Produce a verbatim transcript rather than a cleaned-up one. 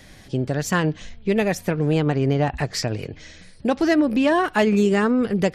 interessant i una gastronomia marinera excel·lent. No podem obviar el lligam de